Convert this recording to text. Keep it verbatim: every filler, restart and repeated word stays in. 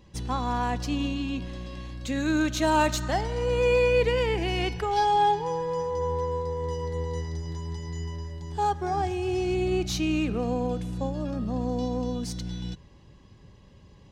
Party to church they did go. The bride she rode foremost.